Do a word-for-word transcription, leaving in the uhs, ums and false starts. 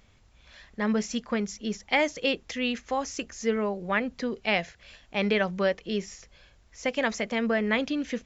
Number sequence is S eight three four six zero one two F and date of birth is second of September nineteen fifty.